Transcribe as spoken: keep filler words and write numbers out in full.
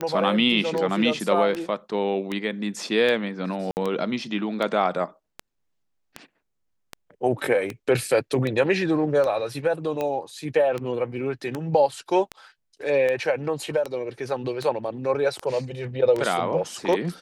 sono amici, sono, sono amici dopo aver fatto un weekend insieme, sono amici di lunga data. Ok, perfetto. Quindi amici di lunga data si perdono, si perdono, tra virgolette, in un bosco, eh, cioè non si perdono perché sanno dove sono, ma non riescono a venire via da questo Bravo, bosco. sì.